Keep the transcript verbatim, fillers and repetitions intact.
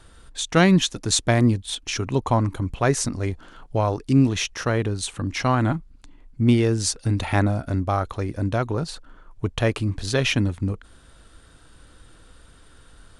Strange that the Spaniards should look on complacently while English traders from China, Mears and Hanna and Berkeley and Douglas, were taking possession of Nootka.